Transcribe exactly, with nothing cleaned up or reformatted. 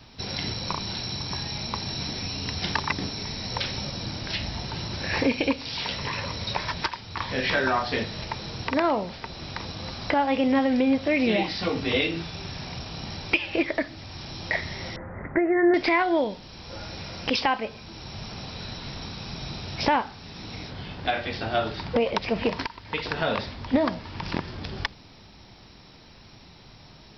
Yeah, shut it off soon. No. Got like another minute thirty left. It's so big. It's bigger than the towel. Okay, stop it. Stop. Gotta fix the hose. Wait, let's go feel. Fix the hose. No.